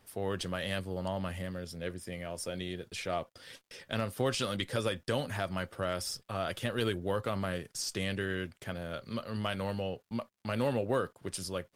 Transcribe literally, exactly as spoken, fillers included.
forge and my anvil and all my hammers and everything else I need at the shop. And unfortunately, because I don't have my press, uh, I can't really work on my standard kind of my, my normal my, my normal work, which is like